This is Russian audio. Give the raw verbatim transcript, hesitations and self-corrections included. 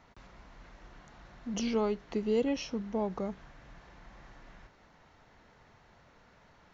джой ты веришь в бога